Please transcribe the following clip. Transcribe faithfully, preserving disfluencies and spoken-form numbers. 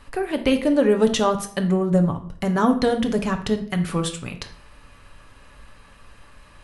Kerr had taken the river charts and rolled them up, and now turned to the captain and first mate.